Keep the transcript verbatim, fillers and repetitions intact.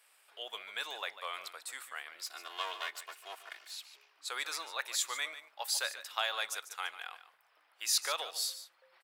all the middle leg bones by two frames and the lower legs by four frames. So he doesn't look like he's swimming, offset entire legs at a time now. He scuttles.